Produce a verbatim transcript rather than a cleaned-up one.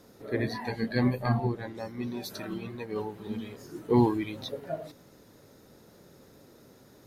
Perezida Kagame ahura na Minisitiri w'Intebe w'u Bubiligi